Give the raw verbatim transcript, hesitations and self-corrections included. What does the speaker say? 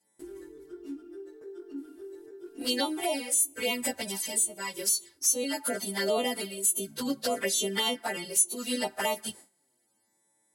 Mi nombre es Priyanka Peñafiel Ceballos. Soy la coordinadora del Instituto Regional para el Estudio y la Práctica